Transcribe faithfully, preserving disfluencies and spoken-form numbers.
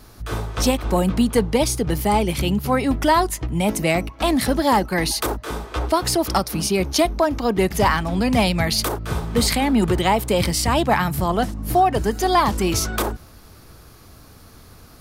Check Point biedt de beste beveiliging voor uw cloud, netwerk en gebruikers. Vaksoft adviseert Check Point producten aan ondernemers. Bescherm uw bedrijf tegen cyberaanvallen voordat het te laat is.